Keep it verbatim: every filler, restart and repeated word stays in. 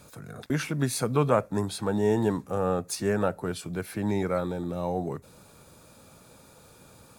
Išli bi sa dodatnim smanjenjem uh, cijena koje su definirane na ovoj